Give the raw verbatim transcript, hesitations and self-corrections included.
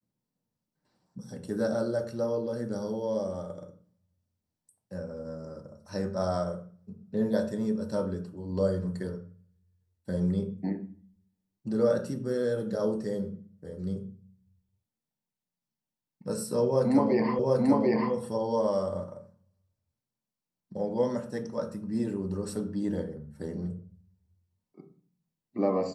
بعد كده قال لك لا والله ده هو آه هيبقى نرجع تاني يبقى تابلت اونلاين وكده، فاهمني؟ مم. دلوقتي بيرجعوه تاني، فاهمني؟ بس هو هما بيح كموضوع هما كموضوع بيح فهو موضوع محتاج وقت كبير ودراسة كبيرة يعني، فاهمني؟ لا بس